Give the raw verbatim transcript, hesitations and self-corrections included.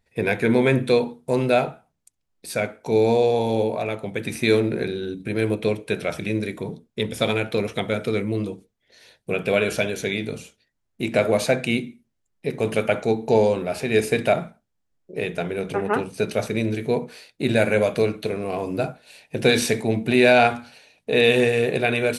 En aquel momento, Honda sacó a la competición el primer motor tetracilíndrico y empezó a ganar todos los campeonatos del mundo durante varios años seguidos. Y Kawasaki eh, contraatacó con la serie Z, eh, también otro Ajá. motor tetracilíndrico, y le arrebató el trono a Honda. Entonces se cumplía eh, el aniversario